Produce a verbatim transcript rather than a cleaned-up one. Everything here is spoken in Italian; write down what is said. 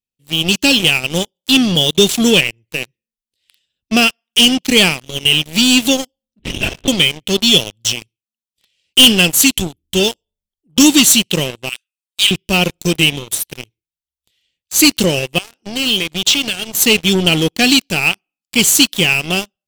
in italiano in modo fluente. Ma entriamo nel vivo dell'argomento di oggi. Innanzitutto, dove si trova il Parco dei Mostri? Si trova nelle vicinanze di una località che si chiama